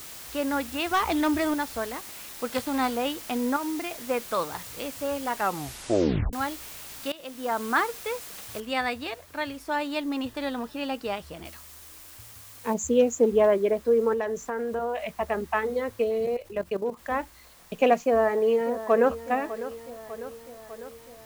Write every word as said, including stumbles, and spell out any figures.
que no lleva el nombre de una sola, porque es una ley en nombre de todas. Esa es la C A M U. Anual que el día martes, el día de ayer, realizó ahí el Ministerio de la Mujer y la Equidad de Género. Así es, el día de ayer estuvimos lanzando esta campaña que lo que busca es que la ciudadanía conozca, conozca, conozca, conozca